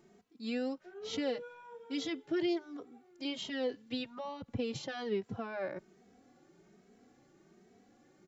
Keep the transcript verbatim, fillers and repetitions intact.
You should you should put in you should be more patient with her.